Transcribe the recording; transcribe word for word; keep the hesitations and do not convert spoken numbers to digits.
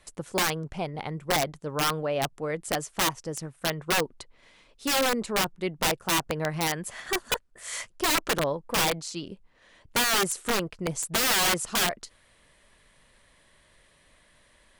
the flying pen and read the wrong way upwards as fast as her friend wrote. Here interrupted by clapping her hands. "Capital!" cried she. "There is frankness, there is heart."